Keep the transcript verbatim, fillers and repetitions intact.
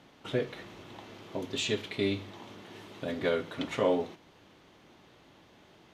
click, hold the shift key, then go control